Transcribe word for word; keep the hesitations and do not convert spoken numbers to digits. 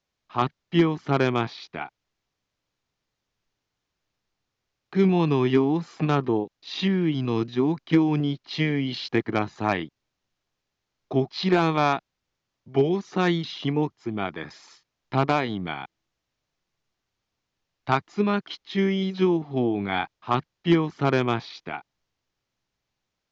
発表されました。雲の様子など周囲の状況に注意してください。こちらは防災下妻です。ただいま竜巻注意情報が発表されました。